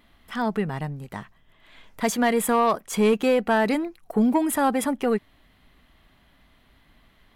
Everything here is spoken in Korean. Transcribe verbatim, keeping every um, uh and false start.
사업을 말합니다. 다시 말해서 재개발은 공공사업의 성격을